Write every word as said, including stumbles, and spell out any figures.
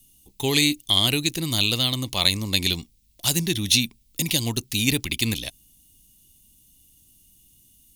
Broccoli ആരോഗ്യത്തിന് നല്ലതാണെന്ന് പറയുന്നുണ്ടെങ്കിലും അതിൻ്റെ രുചി എനിക്കങ്ങോട്ട് തീരെ പിടിക്കുന്നില്ല.